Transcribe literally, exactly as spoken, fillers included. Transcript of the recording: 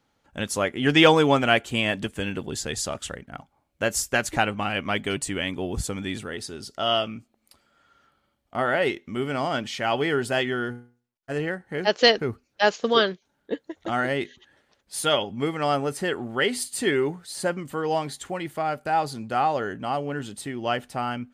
And it's like, you're the only one that I can't definitively say sucks right now. That's that's kind of my, my go-to angle with some of these races. Um, all right, moving on, shall we? Or is that your either here? Who? That's it. Who? That's the one. All right. So moving on, let's hit race two, seven furlongs, twenty-five thousand dollars. Non-winners of two lifetime.